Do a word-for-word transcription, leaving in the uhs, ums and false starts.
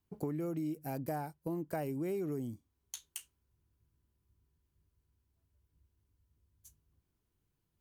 Jókòó lórí àga ó ń ka ìwé ìròyìn.